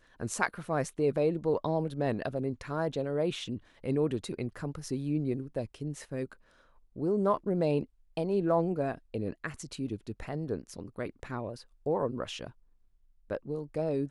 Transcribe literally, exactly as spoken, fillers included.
and sacrificed the available armed men of an entire generation in order to encompass a union with their kinsfolk, will not remain any longer in an attitude of dependence on great powers or on Russia, but will go